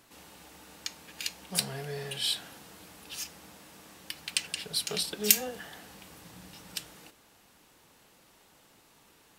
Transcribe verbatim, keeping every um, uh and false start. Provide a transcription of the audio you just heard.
Oh, maybe there's... I'm supposed to do that?